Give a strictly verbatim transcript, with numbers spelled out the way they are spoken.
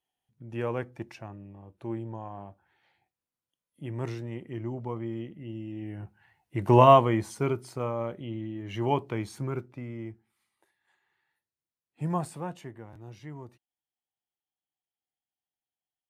dijalektičan, tu ima i mržnji, i ljubavi, i, i glave, i srca, i života, i smrti. Ima svačega na život.